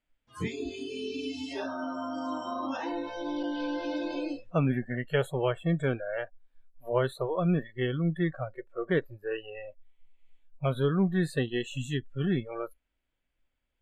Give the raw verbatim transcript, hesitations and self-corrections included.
아메리카의 계속 워싱턴에 Voice of America 룽디 칸게 벽에 든데에 맞아 룽디 세계 시시 불이 열어